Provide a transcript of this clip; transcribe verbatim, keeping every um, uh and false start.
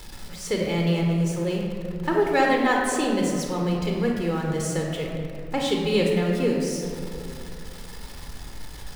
said Annie uneasily. "I would rather not see Missus Wilmington with you on this subject. I should be of no use."